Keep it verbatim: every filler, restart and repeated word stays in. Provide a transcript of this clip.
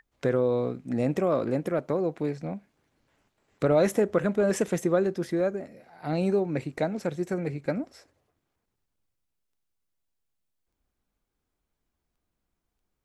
pero le entro, le entro a todo, pues, ¿no? Pero a este, por ejemplo, en este festival de tu ciudad, eh, ¿han ido mexicanos, artistas mexicanos?